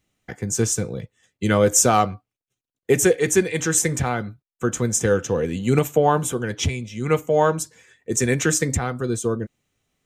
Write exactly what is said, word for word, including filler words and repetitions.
consistently. You know, it's um, it's a it's an interesting time for Twins territory. The uniforms, we're going to change uniforms. It's an interesting time for this organization.